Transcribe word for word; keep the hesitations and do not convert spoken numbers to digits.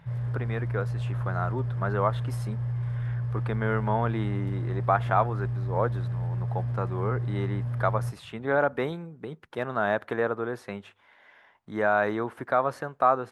O primeiro que eu assisti foi Naruto, mas eu acho que sim. Porque meu irmão, ele, ele baixava os episódios no, no computador e ele ficava assistindo. E eu era bem, bem pequeno na época, ele era adolescente. E aí eu ficava sentado